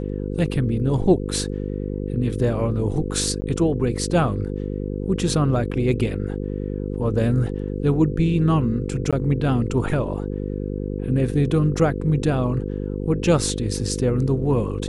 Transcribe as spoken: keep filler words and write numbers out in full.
there can be no hooks, and if there are no hooks, it all breaks down, which is unlikely again, for then there would be none to drag me down to hell, and if they don't drag me down, what justice is there in the world